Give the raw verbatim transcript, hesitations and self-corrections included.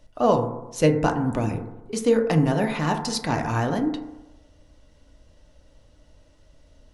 "Oh," said Button-Bright, "is there another half to Sky Island?"